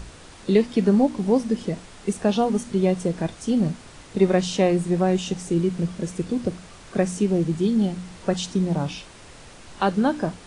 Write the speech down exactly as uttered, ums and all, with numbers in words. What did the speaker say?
Легкий дымок в воздухе искажал восприятие картины, превращая извивающихся элитных проституток в красивое видение, почти мираж. Однако,